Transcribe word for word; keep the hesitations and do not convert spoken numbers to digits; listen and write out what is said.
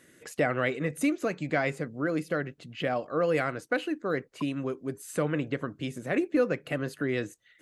down right. And it seems like you guys have really started to gel early on, especially for a team with, with so many different pieces. How do you feel the chemistry has